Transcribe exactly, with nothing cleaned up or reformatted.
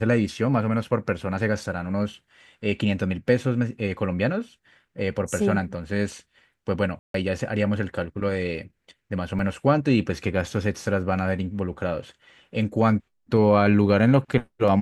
la edición, más o menos por persona se gastarán unos eh, quinientos mil pesos mes- eh, colombianos eh, por persona. Sí. Entonces, pues bueno, ahí ya se- haríamos el cálculo de, de más o menos cuánto y pues qué gastos extras van a haber involucrados. En cuanto al lugar en lo que lo vamos